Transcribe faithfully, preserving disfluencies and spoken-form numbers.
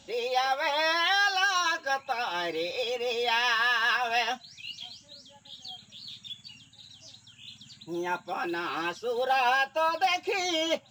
રિયાવે લાગતા રે રિયાવે अपना सूरत देखी